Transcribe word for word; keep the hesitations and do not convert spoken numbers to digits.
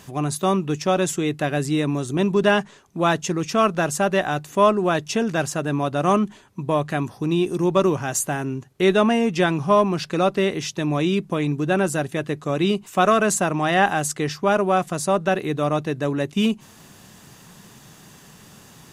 افغانستان دچار سوء تغذیه مزمن بوده و چهل و چهار درصد اطفال و چهل درصد مادران با کمخونی روبرو هستند. ادامه جنگ‌ها، مشکلات اجتماعی، پایین بودن ظرفیت کاری، فرار سرمایه از کشور و فساد در ادارات دولتی